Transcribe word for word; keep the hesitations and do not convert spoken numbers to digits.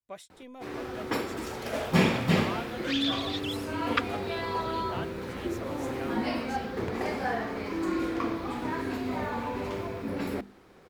पश्चिमबङ्गदेशस्य तादृशी समस्या।